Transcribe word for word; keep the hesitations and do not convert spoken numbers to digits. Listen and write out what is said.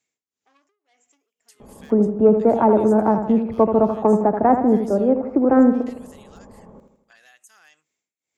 Păi piese ale unor artiști pop rock consacrați în istorie, cu siguranță.